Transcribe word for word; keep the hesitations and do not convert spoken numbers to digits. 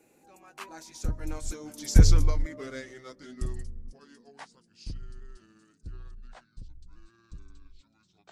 Like she surfing on suit. She said she love me, but ain't nothing new. Why you always talking shit?